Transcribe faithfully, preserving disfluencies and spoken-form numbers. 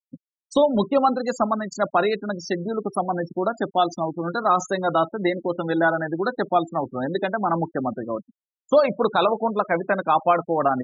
So ముఖ్యమంత్రికి సంబంధించిన పర్యటన షెడ్యూల్కు సంబంధించి కూడా చెప్పాల్సిన అవసరం ఉంటే రాష్ట్రంగా దాస్తే దేనికోసం వెళ్ళారనేది కూడా చెప్పాల్సిన అవసరం, ఎందుకంటే మన ముఖ్యమంత్రి కాబట్టి. సో ఇప్పుడు కల్వకుంట్ల కవితను కాపాడుకోవడానికి